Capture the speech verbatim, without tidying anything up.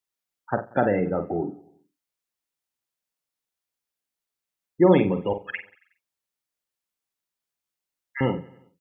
カツカレーがごい。よんいもどっぷり。うん。